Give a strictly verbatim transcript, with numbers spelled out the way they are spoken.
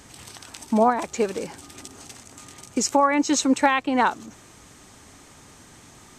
More activity. He's four inches from tracking up.